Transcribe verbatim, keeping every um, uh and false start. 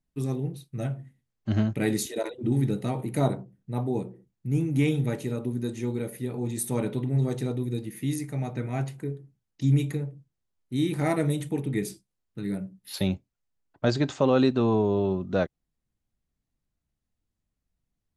os alunos, né? Uhum. Para eles tirarem dúvida e tal. E, cara, na boa, ninguém vai tirar dúvida de geografia ou de história. Todo mundo vai tirar dúvida de física, matemática, química e raramente português, tá ligado? Sim. Mas o que tu falou ali do, da